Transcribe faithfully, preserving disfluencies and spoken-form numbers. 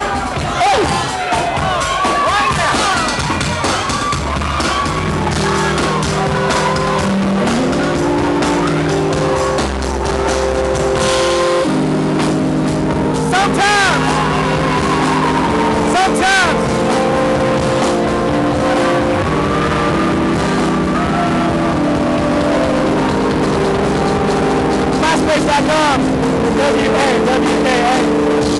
MySpace dot com, W A W K A.